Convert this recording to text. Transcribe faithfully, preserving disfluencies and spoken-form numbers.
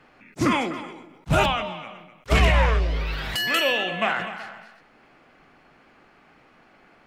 two, one, go! Little Mac.